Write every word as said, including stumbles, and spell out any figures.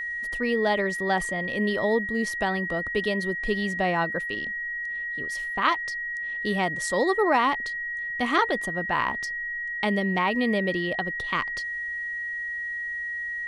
Three letters lesson in the Old Blue Spelling Book begins with Piggy's biography. He was fat, he had the soul of a rat, the habits of a bat, and the magnanimity of a cat.